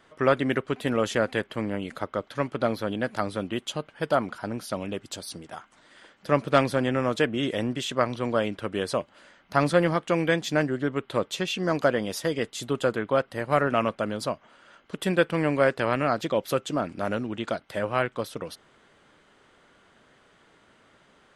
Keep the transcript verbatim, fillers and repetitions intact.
블라디미르 푸틴 러시아 대통령이 각각 트럼프 당선인의 당선 뒤 첫 회담 가능성을 내비쳤습니다. 트럼프 당선인은 어제 미 엔비씨 방송과의 인터뷰에서 당선이 확정된 지난 육 일부터 칠십 명가량의 세계 지도자들과 대화를 나눴다면서 푸틴 대통령과의 대화는 아직 없었지만 나는 우리가 대화할 것으로